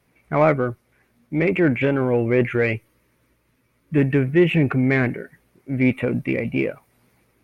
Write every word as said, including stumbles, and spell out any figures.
However, Major General Ridgway, the division commander, vetoed the idea.